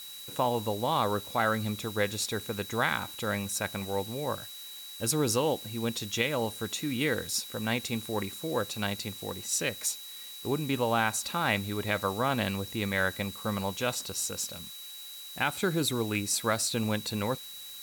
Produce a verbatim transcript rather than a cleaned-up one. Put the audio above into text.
to follow the law requiring him to register for the draft during the Second World War. As a result, he went to jail for two years, from nineteen forty-four to nineteen forty-six. It wouldn't be the last time he would have a run-in with the American criminal justice system. After his release, Rustin went to North